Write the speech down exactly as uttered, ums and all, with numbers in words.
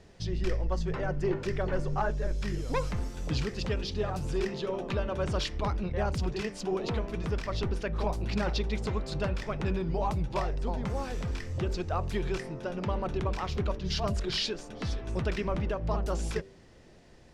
Hier und was für R D, Digga, mehr so alt M vier. Ich würd dich gerne sterben sehen, yo, kleiner weißer Spacken, R zwei D zwei. Ich komm für diese Fasche, bis der Korken knallt. Schick dich zurück zu deinen Freunden in den Morgenwald. Oh. Jetzt wird abgerissen, deine Mama hat dir beim Arschweg auf den Schwanz geschissen. Und dann geh mal wieder Fantasie.